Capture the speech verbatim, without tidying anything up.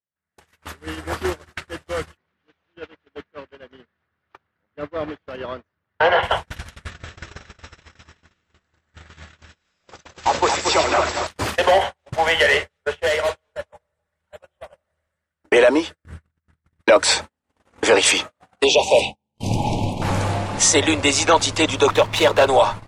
Oui, bonjour, c'est Boc. Je suis avec le docteur Bellamy. On vient voir monsieur Irons. Un instant. En position, là. C'est bon, vous pouvez y aller. Monsieur Irons vous attend. Très bonne soirée. Bellamy? Knox, vérifie. Déjà fait. C'est l'une des identités du docteur Pierre Danois.